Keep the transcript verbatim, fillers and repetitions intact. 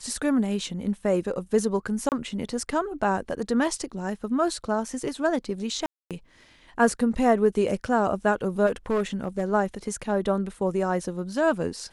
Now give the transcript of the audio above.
discrimination in favour of visible consumption, it has come about that the domestic life of most classes is relatively shabby, as compared with the éclat of that overt portion of their life that is carried on before the eyes of observers.